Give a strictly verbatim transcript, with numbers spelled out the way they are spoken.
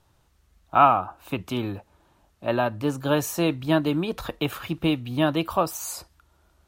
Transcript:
Ah! feit-il, elle a desgraissé bien des mitres et fripé bien des crosses.